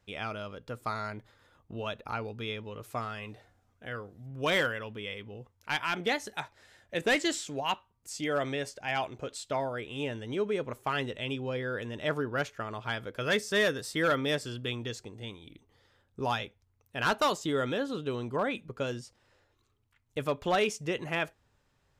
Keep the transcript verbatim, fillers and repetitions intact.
out of it to find what I will be able to find or where it'll be able. I, I'm guessing uh, if they just swap Sierra Mist out and put Starry in, then you'll be able to find it anywhere, and then every restaurant will have it, because they said that Sierra Mist is being discontinued. Like, and I thought Sierra Mist was doing great, because if a place didn't have